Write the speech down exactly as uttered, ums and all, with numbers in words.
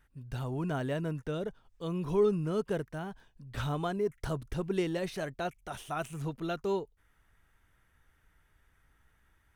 धावून आल्यानंतर अंघोळ न करता घामाने थबथबलेल्या शर्टात तसाच झोपला तो.